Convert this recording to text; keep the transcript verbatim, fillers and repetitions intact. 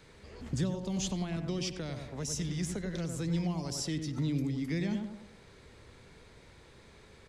Дело в том, что моя дочка Василиса как раз занималась все эти дни у Игоря.